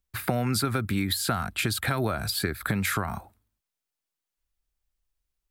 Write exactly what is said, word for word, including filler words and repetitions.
Forms of abuse such as coercive control.